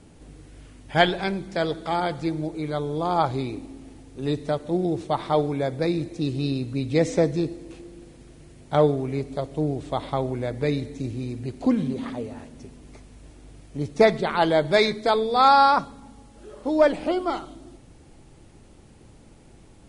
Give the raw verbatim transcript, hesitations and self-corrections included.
هل أنت القادم إلى الله لتطوف حول بيته بجسدك أو لتطوف حول بيته بكل حياتك، لتجعل بيت الله هو الحمى؟